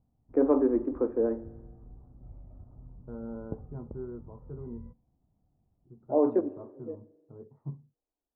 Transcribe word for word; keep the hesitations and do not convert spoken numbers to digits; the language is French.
Quelles sont tes équipes préférées? Euh, c'est un peu Barcelone. Ah, ok, oui. Barcelone. Oui.